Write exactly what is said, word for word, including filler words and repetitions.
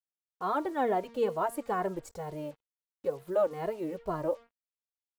ஆண்டு நாள் அறிக்கையை வாசிக்க ஆரம்பிச்சிட்டாரே, எவ்வளோ நேரம் இழுப்பாரோ.